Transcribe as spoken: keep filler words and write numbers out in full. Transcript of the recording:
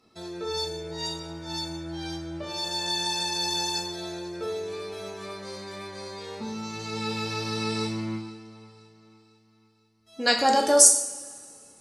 Nakladatelství